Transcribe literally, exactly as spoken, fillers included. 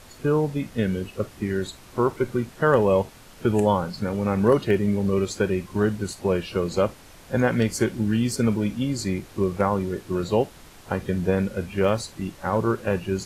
till the image appears perfectly parallel to the lines. Now when I'm rotating, you'll notice that a grid display shows up, and that makes it reasonably easy to evaluate the result. I can then adjust the outer edges